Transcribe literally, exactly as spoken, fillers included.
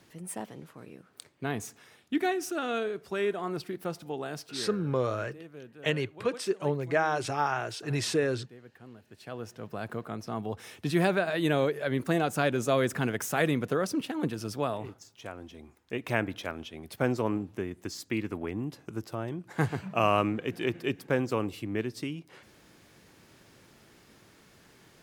and seven for you. Nice. You guys uh, played on the street festival last year. Some mud. David, uh, and he puts it on the guy's eyes, and he says, David Cunliffe, the cellist of Black Oak Ensemble. Did you have, a, you know, I mean, playing outside is always kind of exciting, but there are some challenges as well. It's challenging. It can be challenging. It depends on the, the speed of the wind at the time. um, it, it, it depends on humidity.